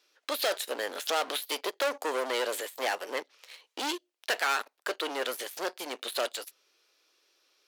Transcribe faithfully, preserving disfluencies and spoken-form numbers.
посочване на слабостите, тълкуване и разясняване и така, като ни разяснат и ни посочат